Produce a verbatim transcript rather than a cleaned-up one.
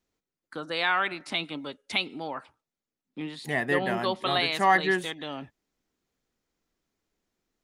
because they already tanking, but tank more. You just yeah, they're don't done. go for no, last the Chargers, place. They're done.